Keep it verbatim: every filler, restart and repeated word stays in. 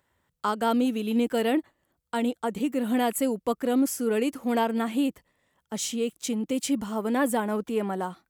आगामी विलीनीकरण आणि अधिग्रहणाचे उपक्रम सुरळीत होणार नाहीत अशी एक चिंतेची भावना जाणवतेय मला.